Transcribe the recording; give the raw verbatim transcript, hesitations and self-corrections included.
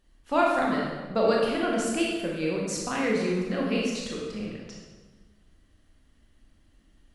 Far from it, but what cannot escape from you inspires you with no haste to obtain it.